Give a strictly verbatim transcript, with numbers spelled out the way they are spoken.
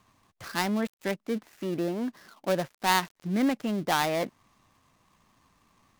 time-restricted feeding or the fast mimicking diet